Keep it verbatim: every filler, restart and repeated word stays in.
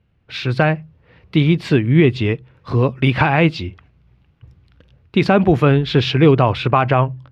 十灾、第一次逾越节和离开埃及。第三部分是十六到十八章，